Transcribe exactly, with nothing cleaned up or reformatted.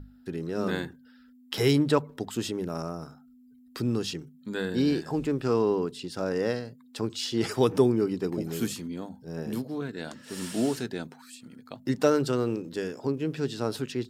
드리면 네. 개인적 복수심이나 분노심이 네. 홍준표 지사의 정치 원동력이 되고 복수심이요? 있는 복수심이요? 네. 누구에 대한 무엇에 대한 복수심입니까? 일단은 저는 이제 홍준표 지사는 솔직히